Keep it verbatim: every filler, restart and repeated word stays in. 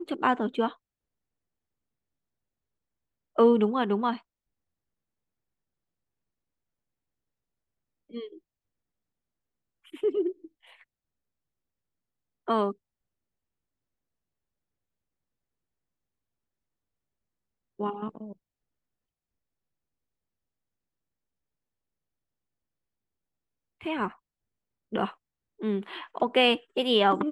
Chụp bao giờ chưa? Ừ, đúng rồi, đúng rồi. Ừ. Ờ. Wow. Thế hả? Được. Ừ. Ok, thế thì ờ,